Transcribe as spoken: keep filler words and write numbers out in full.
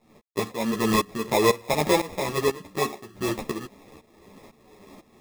Esse amigo meu que falou, só na promoção, mas eu